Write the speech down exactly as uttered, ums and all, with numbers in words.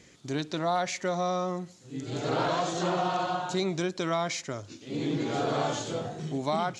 Dhritarashtra, Dhritarashtra King Dhritarashtra, King Dhritarashtra Uvacha